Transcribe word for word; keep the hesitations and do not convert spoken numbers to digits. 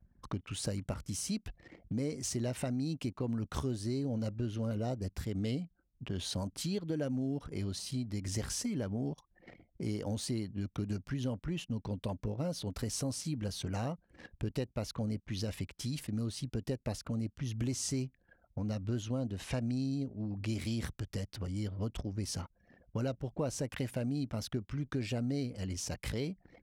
que tout ça y participe, mais c'est la famille qui est comme le creuset. On a besoin là d'être aimé, de sentir de l'amour et aussi d'exercer l'amour. Et on sait de, que de plus en plus nos contemporains sont très sensibles à cela, peut-être parce qu'on est plus affectif, mais aussi peut-être parce qu'on est plus blessé. On a besoin de famille ou guérir peut-être, voyez, retrouver ça. Voilà pourquoi sacrée famille, parce que plus que jamais elle est sacrée,